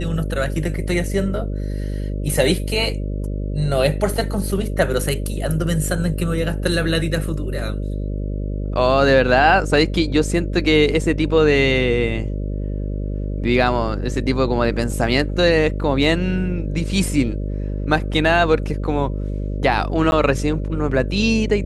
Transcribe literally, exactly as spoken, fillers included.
de unos trabajitos que estoy haciendo. Y sabéis que no es por ser consumista, pero sabéis que ando pensando en que me voy a gastar la platita futura. Oh, de verdad, ¿sabéis que yo siento que ese tipo de, digamos, ese tipo como de pensamiento es como bien difícil? Más que nada porque es como, ya, uno recibe una platita y